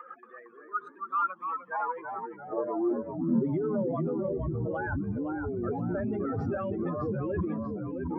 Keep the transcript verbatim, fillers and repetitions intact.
The euro on the road on the lap, are spending ourselves in oblivion.